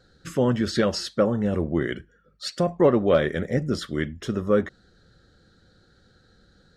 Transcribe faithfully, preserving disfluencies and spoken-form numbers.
If you find yourself spelling out a word, stop right away and add this word to the vocabulary.